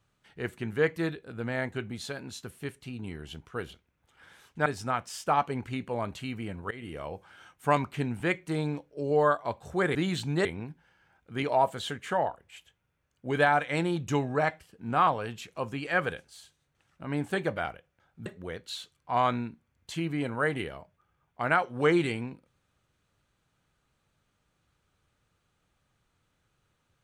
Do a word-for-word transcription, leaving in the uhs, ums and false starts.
If convicted, the man could be sentenced to fifteen years in prison. That is not stopping people on T V and radio from convicting or acquitting these nitting the officer charged without any direct knowledge of the evidence. I mean, think about it. Nitwits on T V and radio are not waiting